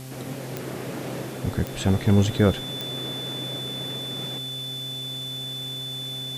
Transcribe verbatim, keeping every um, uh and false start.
Ok, possiamo anche la musica ora.